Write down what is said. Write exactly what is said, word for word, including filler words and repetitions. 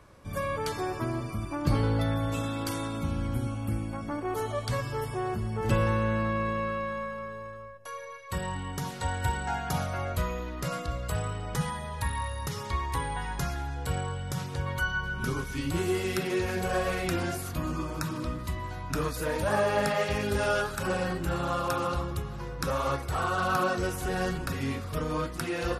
Vier hy is goed, los sy heilige naam, laat alles in die groot heel